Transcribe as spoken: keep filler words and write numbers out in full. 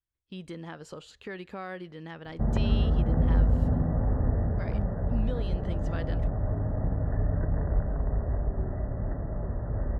He didn't have a social security card. He didn't have an I D. He didn't have, right, a million things of identification.